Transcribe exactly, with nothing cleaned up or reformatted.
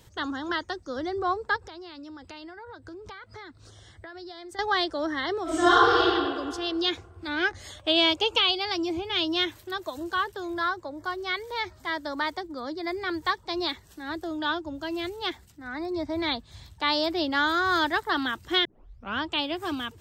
tầm khoảng ba tấc rưỡi đến bốn tấc cả nhà, nhưng mà cây nó rất là cứng cáp ha. Rồi bây giờ em sẽ quay cụ thể một số cây mình cùng xem nha. Đó, thì cái cây nó là như thế này nha, nó cũng có tương đối cũng có nhánh ha, cao từ ba tấc rưỡi cho đến năm tấc cả nhà. Nó tương đối cũng có nhánh nha. Nó như thế này. Cây thì nó rất là mập ha. Đó, cây rất là mập.